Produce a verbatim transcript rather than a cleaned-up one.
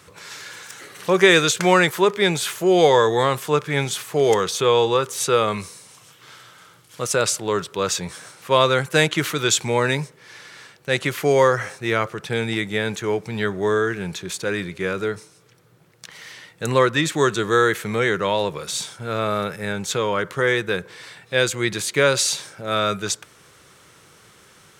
Okay, this morning, Philippians four. We're on Philippians four. So let's um, let's ask the Lord's blessing. Father, thank you for this morning. Thank you for the opportunity again to open your word and to study together. And Lord, these words are very familiar to all of us. Uh, and so I pray that as we discuss uh, this